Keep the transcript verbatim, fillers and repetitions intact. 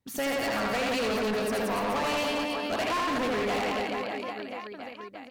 Say that on radio when it's a far away, but it happens every day.